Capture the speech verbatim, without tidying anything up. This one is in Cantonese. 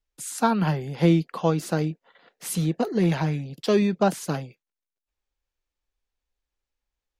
山兮氣蓋世，時不利兮騅不逝